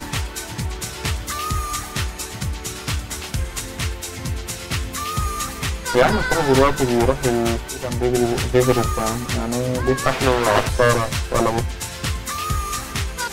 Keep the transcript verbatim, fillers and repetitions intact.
يا عم اصحابه دلوقتي بيروحوا كان بيجروا بيجروا فاهم يعني بيفتح له عصارة ولا